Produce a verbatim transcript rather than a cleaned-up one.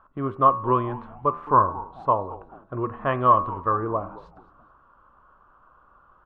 He was not brilliant, but firm, solid, and would hang on to the very last.